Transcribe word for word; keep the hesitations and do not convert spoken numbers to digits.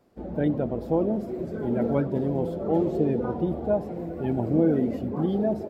treinta personas, en la cual tenemos once deportistas, tenemos nueve disciplinas